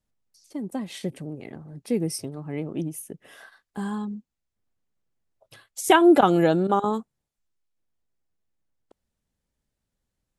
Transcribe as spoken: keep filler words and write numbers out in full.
现在是中年人啊，这个形容很有意思。啊、香港人吗？